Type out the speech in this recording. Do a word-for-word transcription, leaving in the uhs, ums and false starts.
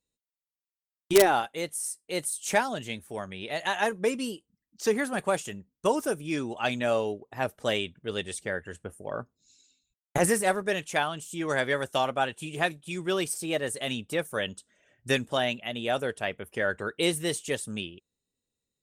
Yeah, it's it's challenging for me. And I, I maybe so here's my question. Both of you I know have played religious characters before. Has this ever been a challenge to you, or have you ever thought about it? Do you have do you really see it as any different than playing any other type of character? Is this just me?